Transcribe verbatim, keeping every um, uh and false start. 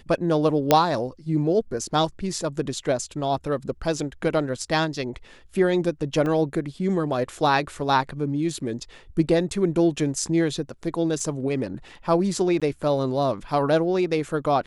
but in a little while Eumolpus, mouthpiece of the distressed and author of the present good understanding, fearing that the general good humour might flag for lack of amusement, began to indulge in sneers at the fickleness of women, how easily they fell in love, how readily they forgot